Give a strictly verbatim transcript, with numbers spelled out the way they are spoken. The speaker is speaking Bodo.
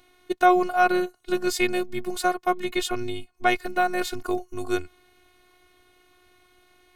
टाउन आरो लोगोसेनो बिबुंसार पाब्लिकेशननि बायखोन्दा नेरसोनखौ नुगोन।